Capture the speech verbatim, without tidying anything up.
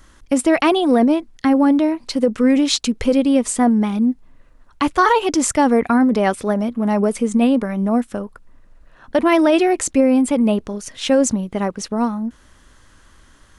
Is there any limit, I wonder, to the brutish stupidity of some men? I thought I had discovered Armadale's limit when I was his neighbor in Norfolk, but my later experience at Naples shows me that I was wrong.